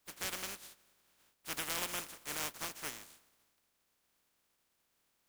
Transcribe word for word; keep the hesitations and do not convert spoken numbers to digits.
impediments to development in our countries.